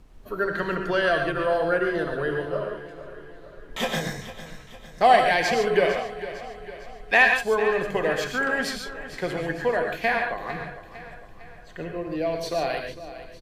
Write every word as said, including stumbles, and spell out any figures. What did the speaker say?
If we're gonna come into play, I'll get her all ready and away we'll go. All right, guys, here we go. That's where we're gonna put our screws, because when we put our cap on, it's gonna go to the outside.